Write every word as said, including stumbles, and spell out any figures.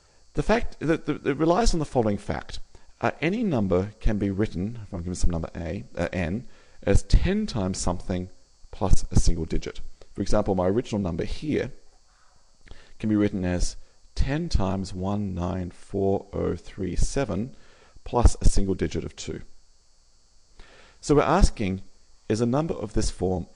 The fact that it relies on the following fact. Uh, any number can be written, if I'm given some number a, uh, n, as ten times something plus a single digit. For example, my original number here can be written as ten times one nine four zero three seven plus a single digit of two. So we're asking, is a number of this form